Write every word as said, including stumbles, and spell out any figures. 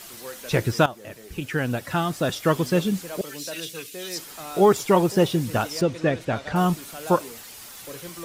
Check us out at patreon.com slash struggle sessions or struggle session dot substack dot com for